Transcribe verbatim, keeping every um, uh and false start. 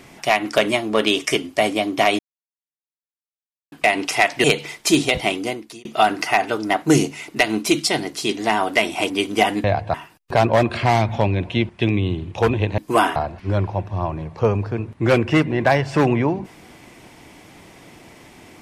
การก็ยังบ่ดีขึ้นแต่อย่างใดการขาดเหตุที่เฮ็ดให้เงินกีบอ่อนค่าลงนับมือดังที่เจ้าหน้าที่ลาวได้ให้ยืนยันการอ่อนค่าของเงินกีบจึงมีผลเห็นให้ว่าเงินของพวกเรานี่เพิ่มขึ้นเงินกีบนี่ได้สูงอยู่